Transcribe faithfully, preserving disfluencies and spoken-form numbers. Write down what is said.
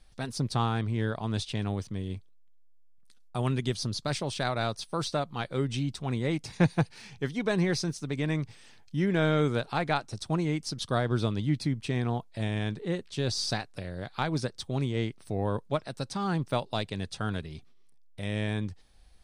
spent some time here on this channel with me. I wanted to give some special shout outs. First up, my O G twenty-eight. If you've been here since the beginning, you know that I got to twenty-eight subscribers on the YouTube channel and it just sat there. I was at twenty-eight for what at the time felt like an eternity. And